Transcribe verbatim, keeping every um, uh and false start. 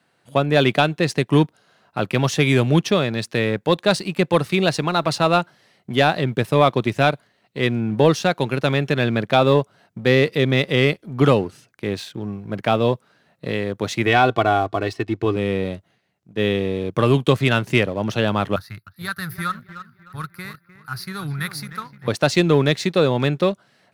Juan de Alicante, este club al que hemos seguido mucho en este podcast y que por fin la semana pasada ya empezó a cotizar en bolsa, concretamente en el mercado B M E Growth, que es un mercado eh, pues ideal para, para este tipo de, de producto financiero, vamos a llamarlo así. Y atención, porque ha sido un éxito, pues está siendo un éxito de momento